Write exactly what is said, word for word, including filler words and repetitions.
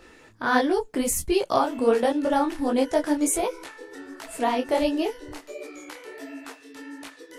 आलू क्रिस्पी और golden brown होने तक हम इसे फ्राई करेंगे।